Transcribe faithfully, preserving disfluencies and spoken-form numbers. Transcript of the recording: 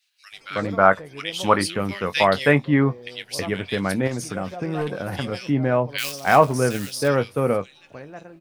running back, what he's shown so far. Thank you. If you ever say my name, it's pronounced Singrid, and I am a female. I also live in Sarasota.